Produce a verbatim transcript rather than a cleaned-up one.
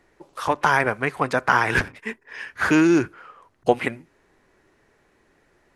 เขาตายแบบไม่ควรจะตายเลยคือผมเห็น